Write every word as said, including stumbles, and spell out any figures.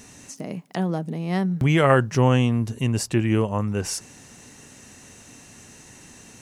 Wednesday at eleven a.m. We are joined in the studio on this